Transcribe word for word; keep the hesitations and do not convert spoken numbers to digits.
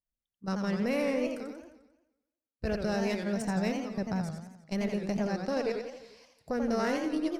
Vamos al médico, pero todavía no lo sabemos qué pasa. En el interrogatorio, cuando hay niños